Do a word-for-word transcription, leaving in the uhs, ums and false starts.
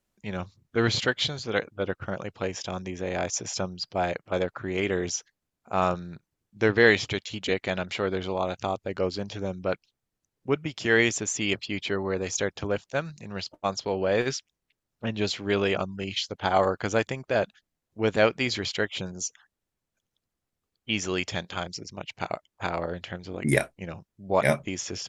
you know, the restrictions that are that are currently placed on these A I systems by by their creators, um, they're very strategic, and I'm sure there's a lot of thought that goes into them, but would be curious to see a future where they start to lift them in responsible ways and just really unleash the power. Because I think that without these restrictions, easily ten times as much power power in terms of like, Yeah, you know, what yeah. these systems